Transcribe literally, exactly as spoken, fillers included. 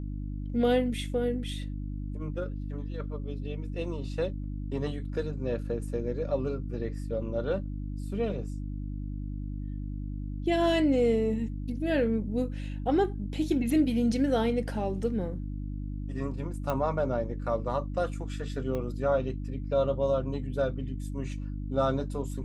Varmış varmış. Şimdi, şimdi yapabileceğimiz en iyi şey, yine yükleriz N F S'leri, alırız direksiyonları, süreriz. Yani bilmiyorum bu, ama peki bizim bilincimiz aynı kaldı mı? Bilincimiz tamamen aynı kaldı. Hatta çok şaşırıyoruz ya, elektrikli arabalar ne güzel bir lüksmüş. Lanet olsun